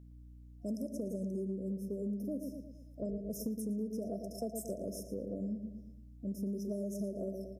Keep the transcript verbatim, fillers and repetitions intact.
Man hat ja sein Leben irgendwo im Griff und es funktioniert ja auch trotz der Essstörung. Und für mich war es halt auch